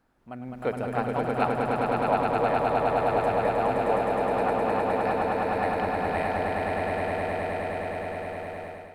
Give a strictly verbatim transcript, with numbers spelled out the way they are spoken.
มันเกิดจากการกำลังก่อนด้วย